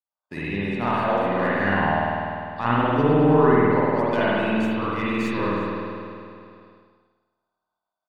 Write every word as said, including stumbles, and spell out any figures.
See, it's not healthy right now. I'm a little worried about what that means for any sort of